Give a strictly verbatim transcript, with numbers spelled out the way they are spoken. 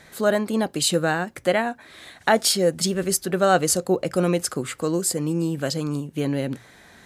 Florentína Pišová, která, ač dříve vystudovala vysokou ekonomickou školu, se nyní vaření věnuje.